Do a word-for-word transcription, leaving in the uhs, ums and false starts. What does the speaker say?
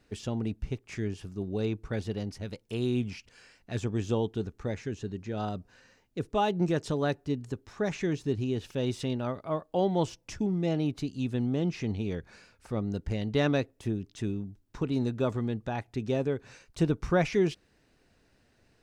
There's so many pictures of the way presidents have aged as a result of the pressures of the job. If Biden gets elected, the pressures that he is facing are, are almost too many to even mention here, from the pandemic to, to putting the government back together to the pressures